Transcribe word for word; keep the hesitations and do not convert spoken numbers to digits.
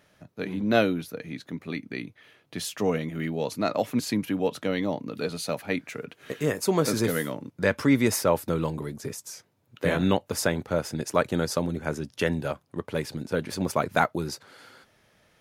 that he knows that he's completely destroying who he was. And that often seems to be what's going on, that there's a self-hatred. Yeah, it's almost as if going on. Their previous self no longer exists. They yeah. are not the same person. It's like, you know, someone who has a gender replacement surgery. It's almost like that was